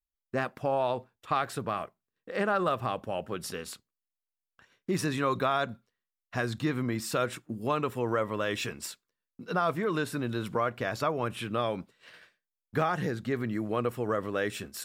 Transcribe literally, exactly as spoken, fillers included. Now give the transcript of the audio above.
that Paul talks about. And I love how Paul puts this. He says, you know, God has given me such wonderful revelations. Now, if you're listening to this broadcast, I want you to know God has given you wonderful revelations.